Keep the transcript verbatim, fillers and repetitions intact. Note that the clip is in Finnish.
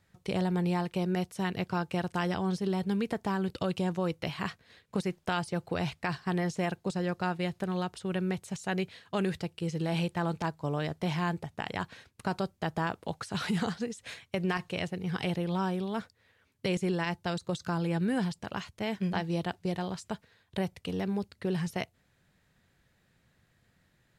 elämän jälkeen metsään ekaa kertaa ja on silleen, että no mitä täällä nyt oikein voi tehdä, kun sitten taas joku ehkä hänen serkkusa, joka on viettänyt lapsuuden metsässä, niin on yhtäkkiä silleen, hei täällä on tää kolo ja tehdään tätä ja katot tätä oksaa ja siis, että näkee sen ihan eri lailla. Ei sillä, että olisi koskaan liian myöhäistä lähteä mm. tai viedä, viedä lasta retkille, mutta kyllähän se